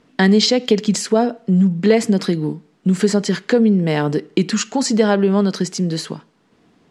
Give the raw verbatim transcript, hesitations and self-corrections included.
Un échec, quel qu'il soit, nous blesse notre ego, nous fait sentir comme une merde et touche considérablement notre estime de soi.